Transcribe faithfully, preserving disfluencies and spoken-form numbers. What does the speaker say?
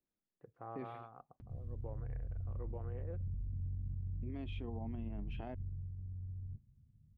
صفر. بتاع أربعمية أربعمية. ماشي أربعمية، مش عارف.